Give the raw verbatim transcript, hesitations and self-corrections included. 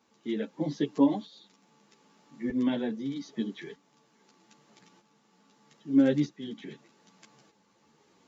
qui est la conséquence d'une maladie spirituelle. Une maladie spirituelle.